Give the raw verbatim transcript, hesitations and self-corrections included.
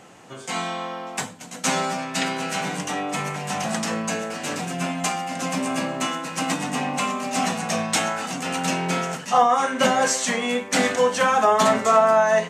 On the street, people drive on by.